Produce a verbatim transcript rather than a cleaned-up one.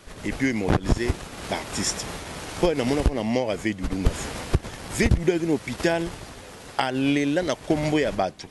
et puis immortalisé l'artiste. Pour na mona na mort avec Doudou Ngafou. Ve Doudou dans l'hôpital à l'élan na kombo ya bato.